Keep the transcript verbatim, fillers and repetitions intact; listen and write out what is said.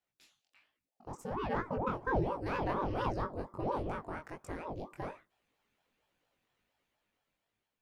Osuubira okuddako bigamba mu mwezi ogw'ekkumi nga gwakatandika.